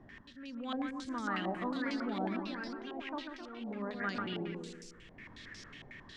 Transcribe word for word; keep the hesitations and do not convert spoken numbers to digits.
Give me one smile, only one, and I shall feel more at my ease.